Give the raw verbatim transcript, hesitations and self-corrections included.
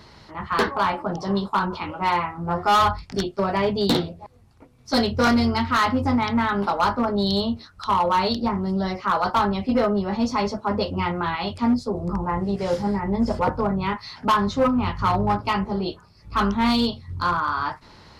นะคะปลายขนจะมีความแข็งแรงแล้วก็ดีดตัวได้ดีส่วนอีกตัวหนึ่งนะคะที่จะแนะนำแต่ว่าตัวนี้ขอไว้อย่างหนึ่งเลยค่ะว่าตอนนี้พี่เบลมีไว้ให้ใช้เฉพาะเด็กงานไม้ขั้นสูงของร้านบีเบลเท่านั้นเนื่องจากว่าตัวนี้บางช่วงเนี่ยเขางดการผลิตทำให้